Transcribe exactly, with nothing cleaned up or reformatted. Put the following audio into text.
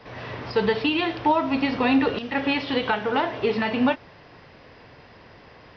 So the serial port which is going to interface to the controller is nothing but